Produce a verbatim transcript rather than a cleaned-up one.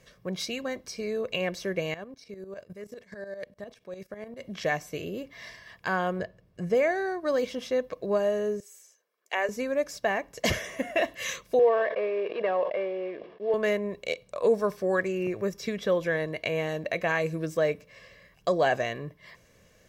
when she went to Amsterdam to visit her Dutch boyfriend, Jesse. Um, their relationship was, as you would expect, for a, you know, a woman over forty with two children and a guy who was like eleven.